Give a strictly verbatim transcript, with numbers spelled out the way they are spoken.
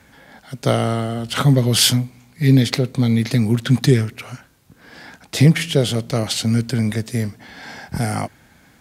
одоо зохион байгуулсан энэ ажлууд маань нэлээд үр дүнтэй явж байгаа. Тийм ч учраас одоо бас өнөөдөр ингээд ийм